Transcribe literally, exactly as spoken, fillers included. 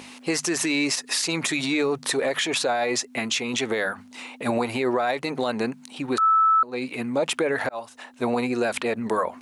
His disease seemed to yield to exercise and change of air, and when he arrived in London, he was in much better health than when he left Edinburgh.